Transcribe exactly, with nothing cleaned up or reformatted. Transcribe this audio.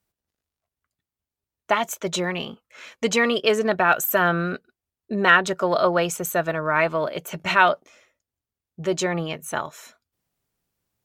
That's the journey. The journey isn't about some magical oasis of an arrival. It's about the journey itself.